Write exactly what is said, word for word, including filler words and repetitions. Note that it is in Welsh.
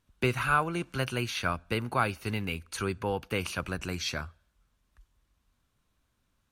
Bydd hawl i bleidleisio bum gwaith yn unig trwy bob dull o bleidleisio.